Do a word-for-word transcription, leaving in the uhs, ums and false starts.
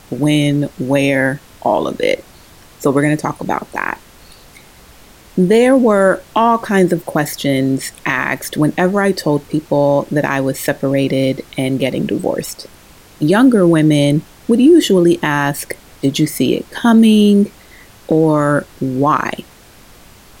when, where, all of it. So we're going to talk about that. There were all kinds of questions asked whenever I told people that I was separated and getting divorced. Younger women would usually ask, did you see it coming? Or why?